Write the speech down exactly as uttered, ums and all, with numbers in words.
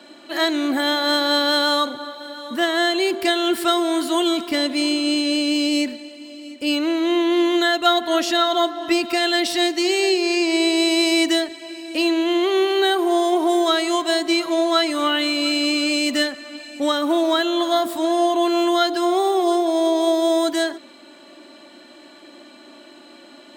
الأنهار ذلك الفوز الكبير إن بطش ربك لشديد إنه هو يبدئ ويعيد وهو الغفور الودود